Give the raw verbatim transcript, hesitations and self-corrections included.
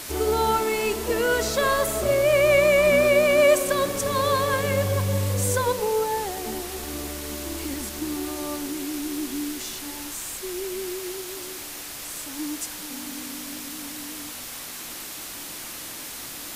Glory you shall see sometime, somewhere. His glory you shall see sometime.